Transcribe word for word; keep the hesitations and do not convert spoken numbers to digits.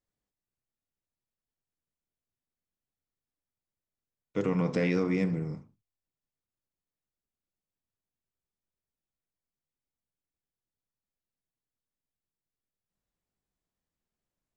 Pero no te ha ido bien, ¿verdad?